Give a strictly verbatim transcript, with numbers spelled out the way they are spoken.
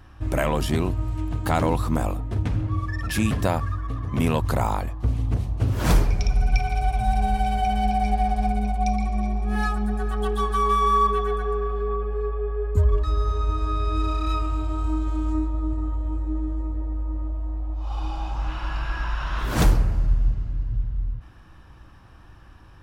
Preložil Karol Chmel. Číta Milo Kráľ.